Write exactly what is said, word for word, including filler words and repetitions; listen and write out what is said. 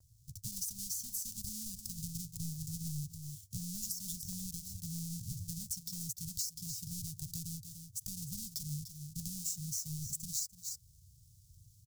Нам согласиться или нет, когда Европа его выдвигает. И множество же примеров в политике, исторические фигуры, которые стали великими, выдающимися историческими